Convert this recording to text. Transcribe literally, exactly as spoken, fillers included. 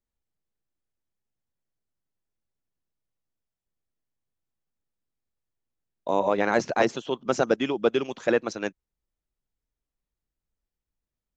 اه اه، يعني عايز عايز صوت مثلا، بديله بديله مدخلات مثلا.